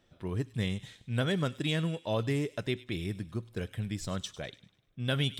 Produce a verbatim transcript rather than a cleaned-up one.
ਪੁਰੋਹਿਤ ਨੇ ਨਵੇਂ ਮੰਤਰੀਆਂ ਨੂੰ ਅਹੁਦੇ ਅਤੇ ਭੇਦ ਗੁਪਤ ਰੱਖਣ ਦੀ ਸਹੁੰ ਚੁਕਾਈ। ਨਵੀਂ